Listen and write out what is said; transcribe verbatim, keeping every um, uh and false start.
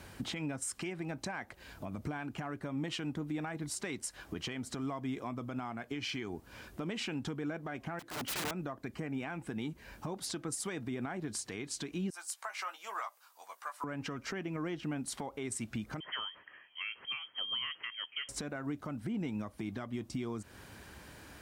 launching a scathing attack on the planned CARICOM mission to the United States, which aims to lobby on the banana issue. The mission, to be led by CARICOM chairman Doctor Kenny Anthony, hopes to persuade the United States to ease its pressure on Europe over preferential trading arrangements for A C P countries. Said a reconvening of the W T O's